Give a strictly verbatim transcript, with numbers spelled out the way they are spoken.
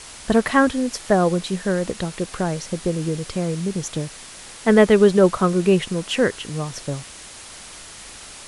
But her countenance fell when she heard that Doctor Price had been a Unitarian minister, and that there was no Congregational church in Rossville.